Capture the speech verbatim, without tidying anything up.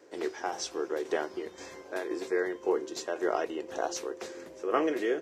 and your password right down here. That is very important. Just have your I D and password. So what I'm going to do